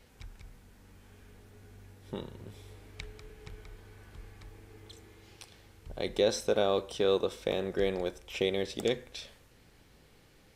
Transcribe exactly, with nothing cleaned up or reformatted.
Hmm. I guess that I'll kill the Fangrain with Chainer's Edict.